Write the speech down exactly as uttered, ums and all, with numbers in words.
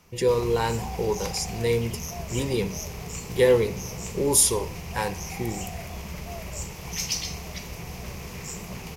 Major landholders named William, Gerin, Urso, and Hugh.